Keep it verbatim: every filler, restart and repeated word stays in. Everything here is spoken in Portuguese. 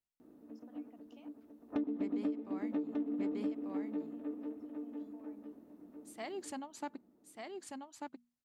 Vou escolher que era o quê? Bebê Reborn. Bebê Reborn. Sério que você não sabe? Sério que você não sabe?